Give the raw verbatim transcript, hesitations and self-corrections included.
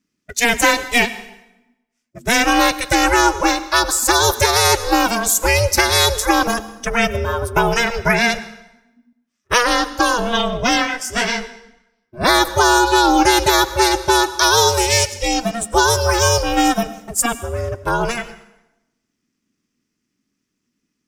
a chance I get. Never like a terror when I'm a soft-dead lover, a springtime drama, to rhythm I was born and bred. I follow where it's led. I followed and I fled, but all it's given is one round living and suffering upon it.